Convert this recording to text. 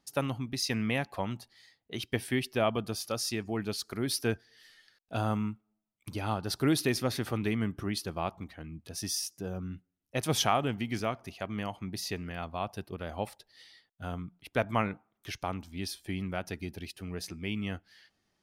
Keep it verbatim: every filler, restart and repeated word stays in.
dann noch ein bisschen mehr kommt. Ich befürchte aber, dass das hier wohl das größte, ähm, ja, das größte ist, was wir von Damian Priest erwarten können. Das ist ähm, etwas schade. Wie gesagt, ich habe mir auch ein bisschen mehr erwartet oder erhofft. Ähm, ich bleibe mal gespannt, wie es für ihn weitergeht Richtung WrestleMania.